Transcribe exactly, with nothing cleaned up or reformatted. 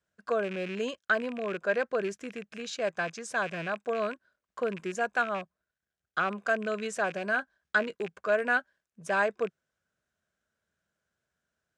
कळमेल्लीं आनी मोडकरे परिस्थितींतलीं शेताचीं साधनां पळोवन खंती जातां हांव. आमकां नवीं साधनां आनी उपकरणां जाय पड